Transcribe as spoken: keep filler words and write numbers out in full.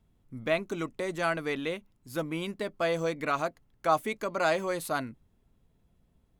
Bank ਲੁੱਟੇ ਜਾਣ ਵੇਲੇ ਜ਼ਮੀਨ 'ਤੇ ਪਏ ਹੋਏ ਗ੍ਰਾਹਕ ਕਾਫ਼ੀ ਘਬਰਾਏ ਹੋਏ ਸਨ।